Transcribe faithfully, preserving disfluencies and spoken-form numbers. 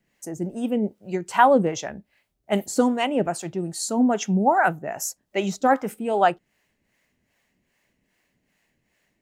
and even your television. And so many of us are doing so much more of this that you start to feel like